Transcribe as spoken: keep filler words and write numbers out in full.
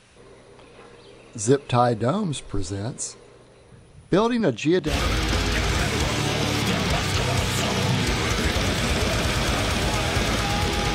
Zip Tie Domes presents Building a Geodesic.